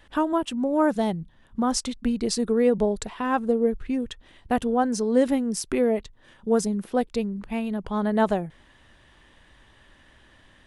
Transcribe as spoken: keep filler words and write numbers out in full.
How much more, then, must it be disagreeable to have the repute that one's living spirit was inflicting pain upon another?